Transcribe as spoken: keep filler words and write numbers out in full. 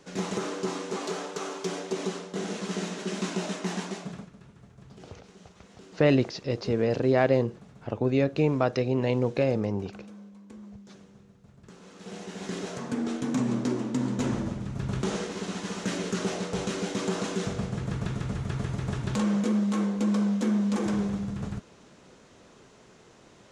Felix Etxeberriaren argudioekin bat egin nahi nuke hemendik.